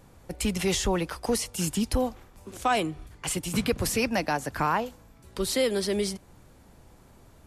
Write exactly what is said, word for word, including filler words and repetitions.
Ti dve šoli, kako se ti zdi to? Fajn. A se ti zdi kaj posebnega? Zakaj? Posebno se mi zdi.